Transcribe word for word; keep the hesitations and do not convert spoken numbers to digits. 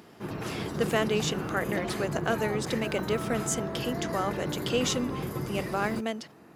The foundation partners with others to make a difference in K twelve education, the environment,